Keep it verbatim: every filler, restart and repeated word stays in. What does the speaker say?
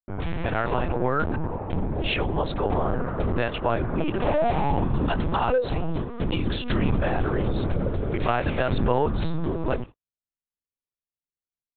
in our line of work, show must go on. That's why we develop an Odyssey, the extreme batteries. We buy the best boats, like